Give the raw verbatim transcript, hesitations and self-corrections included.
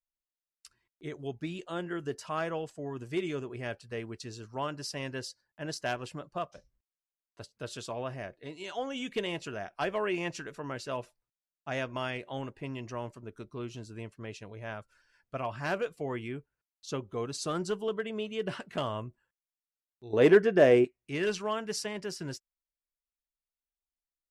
It will be under the title for the video that we have today, which is Ron DeSantis, an establishment puppet. That's, that's just all I had. And only you can answer that. I've already answered it for myself. I have my own opinion drawn from the conclusions of the information we have. But I'll have it for you. So go to sons of liberty media dot com. Later today, is Ron DeSantis an